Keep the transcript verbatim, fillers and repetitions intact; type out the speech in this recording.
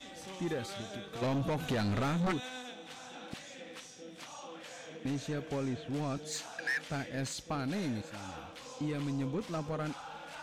Tidak sedikit kelompok yang ragu. Indonesia Police Watch, Neta Espane misalnya, ia menyebut laporan